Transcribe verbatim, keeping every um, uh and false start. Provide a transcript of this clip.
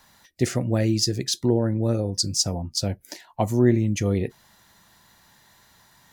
different ways of exploring worlds and so on. So I've really enjoyed it.